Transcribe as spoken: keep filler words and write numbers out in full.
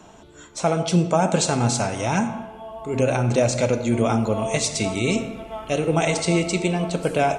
Salam jumpa bersama saya, Bruder Andreas Gatot Yudo Anggono S C Y, dari Rumah S C Y Cipinang Cepedak,